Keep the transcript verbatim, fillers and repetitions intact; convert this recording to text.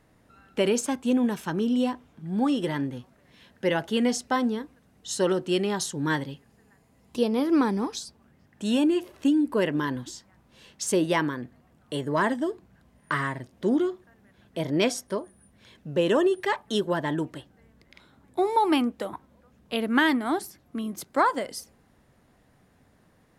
Teresa tiene una familia muy grande, pero aquí en España solo tiene a su madre. ¿Tiene hermanos? Tiene cinco hermanos. Se llaman Eduardo, Arturo, Ernesto, Verónica y Guadalupe. Un momento. Hermanos means brothers.